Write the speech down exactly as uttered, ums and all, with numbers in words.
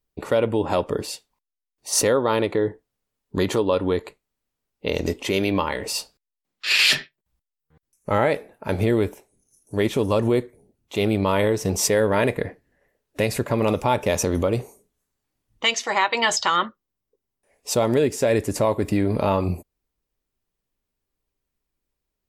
incredible helpers, Sarah Reiniger, Rachel Ludwig, and Jamie Myers. All right, I'm here with Rachel Ludwig, Jamie Myers, and Sarah Reiniger. Thanks for coming on the podcast, everybody. Thanks for having us, Tom. So I'm really excited to talk with you. Um,